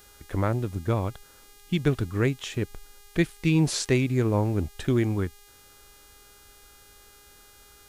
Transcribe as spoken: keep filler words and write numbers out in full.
the command of the god, he built a great ship, fifteen stadia long and two in width.